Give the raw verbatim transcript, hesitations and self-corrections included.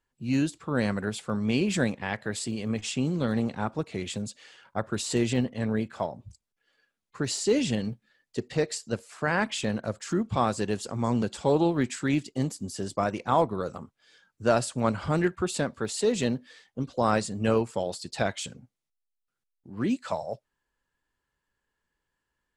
used parameters for measuring accuracy in machine learning applications are precision and recall. Precision depicts the fraction of true positives among the total retrieved instances by the algorithm. Thus, one hundred percent precision implies no false detection. Recall